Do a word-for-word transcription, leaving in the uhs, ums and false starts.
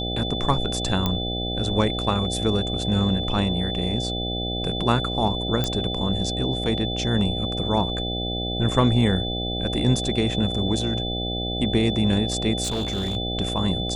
at the Prophet's Town, as White Cloud's village was known in pioneer days, that Black Hawk rested upon his ill-fated journey up the rock, and from here, at the instigation of the wizard, he bade the United States soldiery defiance.